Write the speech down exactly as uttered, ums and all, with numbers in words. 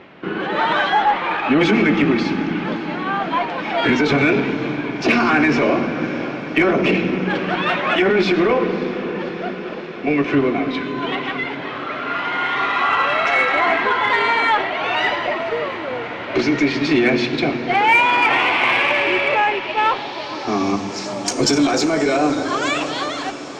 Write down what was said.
요즘 느끼고 있습니다. 그래서 저는 차 안에서 이렇게 이런 식으로 몸을 풀고 나오죠. 무슨 뜻인지 이해하시죠? 네! 어, 어쨌든 마지막이라